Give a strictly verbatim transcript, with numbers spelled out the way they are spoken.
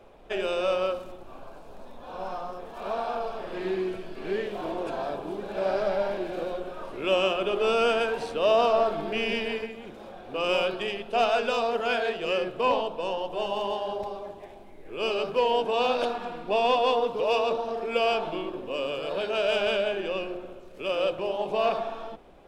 Le amis me dit à l'oreille, bon, bon, bon, le bon vin m'endort, l'amour me réveille, le bon vin